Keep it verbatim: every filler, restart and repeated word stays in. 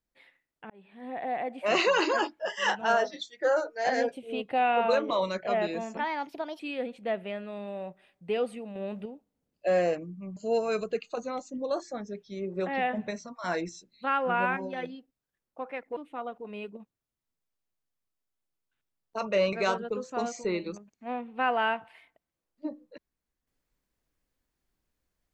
Ai, é, é- é difícil, é difícil. A Não, gente fica, a né, gente com fica problemão na é, com um cabeça. problema, principalmente a gente devendo Deus e o mundo. É, vou, eu vou ter que fazer umas simulações aqui, ver o que É, compensa mais. vá lá e Vamos, aí qualquer coisa tu fala comigo. tá bem, Qualquer obrigado coisa tu pelos fala conselhos. comigo. Hum, vá lá.